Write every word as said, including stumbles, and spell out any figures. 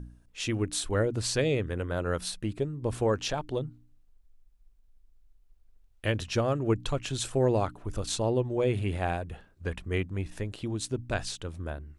She would swear the same, in a manner of speaking, before chaplain. And John would touch his forelock with a solemn way he had, that made me think he was the best of men.